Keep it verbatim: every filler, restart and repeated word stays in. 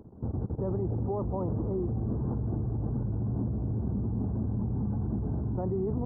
seventy-four point eight. Sunday evening.